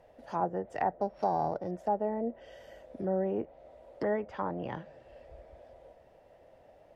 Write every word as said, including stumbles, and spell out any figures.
deposits at Bofal in southern Mauritania.